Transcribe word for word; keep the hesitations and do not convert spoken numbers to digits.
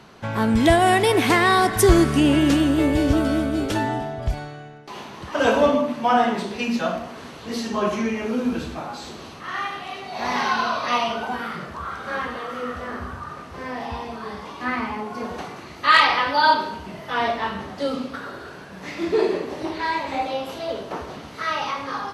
I'm learning how to give. Hello everyone, my name is Peter. This is my junior movers class. I am Duke. Hi, my name is Lee.